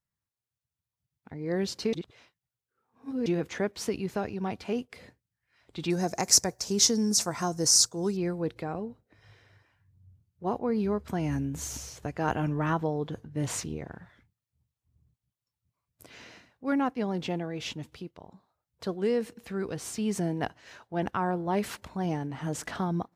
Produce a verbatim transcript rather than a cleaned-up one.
Are yours too? Did you have trips that you thought you might take? Did you have expectations for how this school year would go? What were your plans that got unraveled this year? We're not the only generation of people to live through a season when our life plan has come